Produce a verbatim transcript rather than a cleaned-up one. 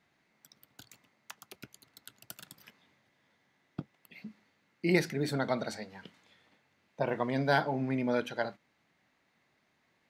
y escribís una contraseña. Te recomienda un mínimo de ocho caracteres.